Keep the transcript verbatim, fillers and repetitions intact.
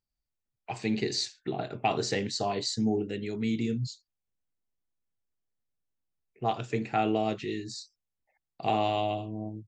I think it's like about the same size, smaller than your mediums. Like I think our larges are